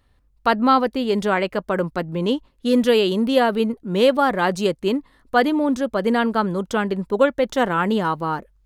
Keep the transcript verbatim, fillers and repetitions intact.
பத்மாவதி என்று அழைக்கப்படும் பத்மினி, இன்றைய இந்தியாவின் மேவார் இராஜ்யத்தின் பதிமூன்று, பதினான்காம் நூற்றாண்டின் புகழ்பெற்ற ராணி ஆவார்.